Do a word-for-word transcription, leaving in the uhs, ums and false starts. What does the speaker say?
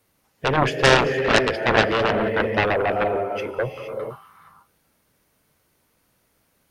¿Era usted la que estaba ayer en el portal hablando con un chico?